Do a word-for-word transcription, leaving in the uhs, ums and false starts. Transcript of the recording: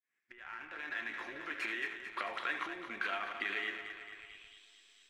Wer anderen eine Grube gräbt, braucht ein Grubengrabgerät.